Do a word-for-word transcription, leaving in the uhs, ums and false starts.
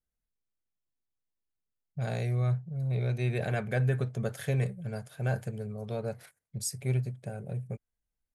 ايوه ايوه، دي, دي انا بجد كنت بتخنق، انا اتخنقت من الموضوع ده، من السكيورتي بتاع الايفون.